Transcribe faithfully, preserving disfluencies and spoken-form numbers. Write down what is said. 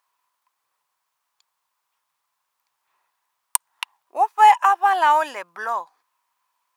Woƒe aʋalawo le blɔ.